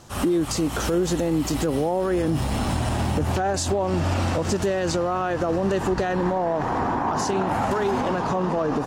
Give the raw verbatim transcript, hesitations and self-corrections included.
Beauty cruising into DeLorean. The first one of today has arrived. I wonder if we'll get any more. I've seen three in a convoy before.